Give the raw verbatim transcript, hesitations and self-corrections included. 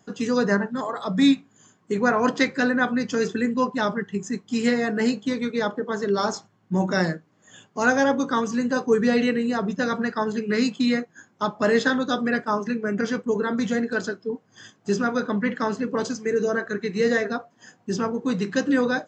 तो चीज़ों का ध्यान रखना। और अभी एक बार और चेक कर लेना अपनी चॉइस फिलिंग को कि आपने ठीक से की है या नहीं की है, क्योंकि आपके पास ये लास्ट मौका है। और अगर आपको काउंसलिंग का कोई भी आइडिया नहीं है, अभी तक आपने काउंसलिंग नहीं की है, आप परेशान हो, तो आप मेरा काउंसलिंग मेंटरशिप प्रोग्राम भी ज्वाइन कर सकते हो, जिसमें आपका कंप्लीट काउंसलिंग प्रोसेस मेरे द्वारा करके दिया जाएगा, जिसमें आपको कोई दिक्कत नहीं होगा।